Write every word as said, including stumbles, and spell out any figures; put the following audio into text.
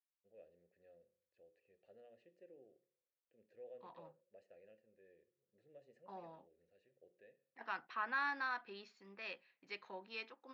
거야? 아니면 그냥 저 어떻게 바나나가 실제로 좀 어, 들어가니까 어, 맛이 나긴 할 텐데 무슨 맛이 상상이 안 어. 가거든 사실. 어때? 약간 바나나 베이스인데 이제 거기에 조금